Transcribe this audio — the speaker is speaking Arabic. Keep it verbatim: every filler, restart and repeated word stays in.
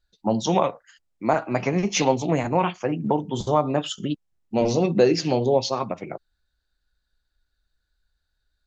منظومه ما, ما كانتش منظومه، يعني هو راح فريق برضه ظهر نفسه بيه. منظومه باريس منظومه صعبه في الأول.